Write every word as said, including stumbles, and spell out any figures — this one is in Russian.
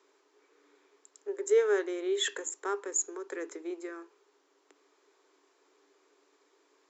где валеришка с папой смотрят видео